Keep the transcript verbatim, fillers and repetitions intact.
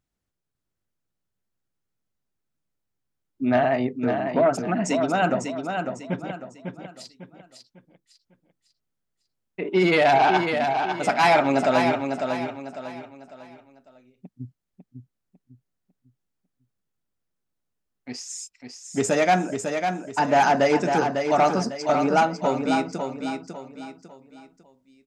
Nah itu, nah bos, itu. Masih gimana dong? Masih gimana dong? Gimana dong? Gimana dong? Gimana dong? Iya, iya. Masak air mengental lagi, mengental lagi, mengental lagi, mengental lagi, mengental lagi. Biasanya kan, biasanya kan ada ada itu tuh. Ada orang tuh orang bilang hobi itu, hobi itu, hobi itu, hobi itu.